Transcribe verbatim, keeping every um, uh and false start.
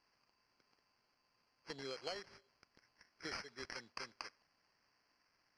In your life, this should be contented.